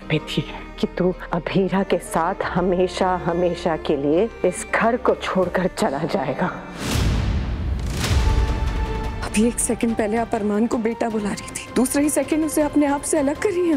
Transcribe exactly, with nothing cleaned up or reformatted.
थी कि तू अभीरा के साथ हमेशा हमेशा के लिए इस घर को छोड़कर चला जाएगा। अभी एक सेकंड पहले आप अरमान को बेटा बुला रही थी, दूसरे ही सेकंड उसे अपने आप से अलग कर रही है।